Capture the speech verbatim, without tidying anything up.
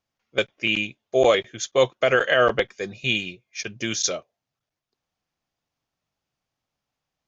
that the boy, who spoke better Arabic than he, should do so.